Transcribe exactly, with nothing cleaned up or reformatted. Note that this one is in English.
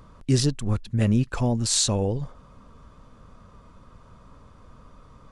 Is it what many call the soul?